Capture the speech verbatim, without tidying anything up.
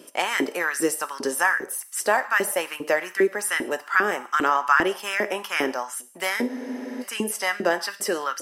and irresistible desserts. Start by saving thirty-three percent with Prime on all body care and candles. Then, fifteen stem bunch of tulips.